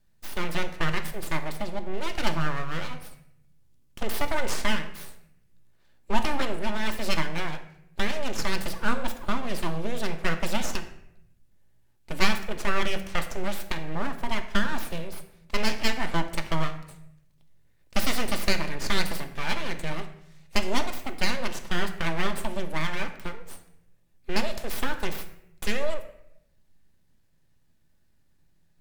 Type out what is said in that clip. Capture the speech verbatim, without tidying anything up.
Sends out products and services with negative R O Is. Consider insurance. Whether one realizes it or not, buying insurance is almost always a losing proposition. The vast majority of customers spend more for their policies than they ever hope to collect. This isn't to say that insurance is a bad idea. It limits the damage caused by relatively rare outcomes. Many consultants do